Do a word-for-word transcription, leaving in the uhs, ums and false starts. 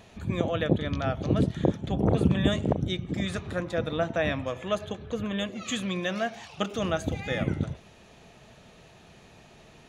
kunga olyaptigan narximiz to'qqiz million ikki yuz qanchadirlar tayan bor. Xullas to'qqiz million uch yuz mingdan bir tonnasi to'xtayapti.